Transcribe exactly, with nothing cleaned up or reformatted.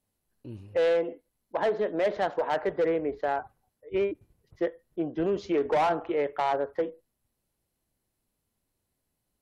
waxay meeshaas waxaa ka dareemaysaa in Indonesia go'aankii ay qaadatay